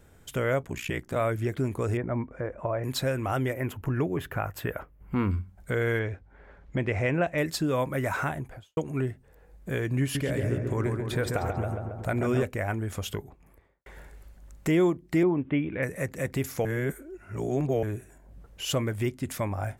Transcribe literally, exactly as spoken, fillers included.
større projekter, og i virkeligheden gået hen og, og antaget en meget mere antropologisk karakter. Hmm. Øh, men det handler altid om, at jeg har en personlig øh, nysgerrighed på det til at starte med. Der er noget, jeg gerne vil forstå. Det er jo, det er jo en del af, af, af det forlån, som er vigtigt for mig.